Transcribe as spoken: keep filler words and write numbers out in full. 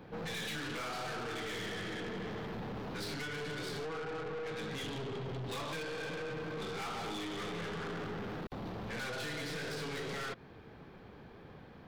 and a true pastor for the game. His commitment to the sport and the people who loved it was absolutely unwavering. And as Jamie said so many times,